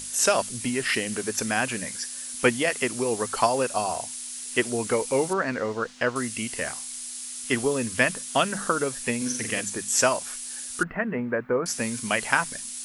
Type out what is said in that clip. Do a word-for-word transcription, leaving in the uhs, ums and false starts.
Self be ashamed of its imaginings, but yet it will recall it all. It will go over and over every detail. It will invent unheard of things against itself, pretending that those things might happen.